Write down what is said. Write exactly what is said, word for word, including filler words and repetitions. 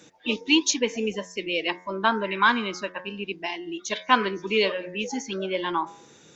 Il principe si mise a sedere, affondando le mani nei suoi capelli ribelli, cercando di pulire dal viso i segni della notte.